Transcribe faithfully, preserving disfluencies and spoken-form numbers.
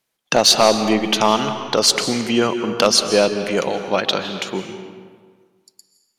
Das haben wir getan, das tun wir und das werden wir auch weiterhin tun.